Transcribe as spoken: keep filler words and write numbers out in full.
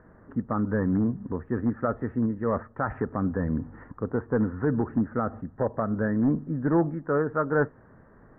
pandemii, bo przecież inflacja się nie działa w czasie pandemii, tylko to jest ten wybuch inflacji po pandemii i drugi to jest agresja